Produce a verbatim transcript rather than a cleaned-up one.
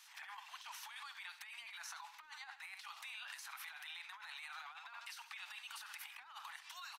Tenemos mucho fuego y pirotecnia que las acompaña. De hecho, Till, se refiere a Till Lindemann, el líder de la banda, es un pirotécnico certificado con estudios